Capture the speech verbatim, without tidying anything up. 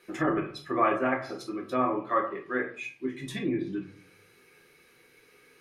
The terminus provides access to the McDonald-Cartier Bridge, which continues into